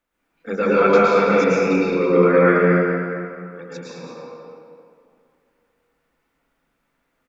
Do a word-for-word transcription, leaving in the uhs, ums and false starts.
As I watch Sunday seas grow larger and smaller.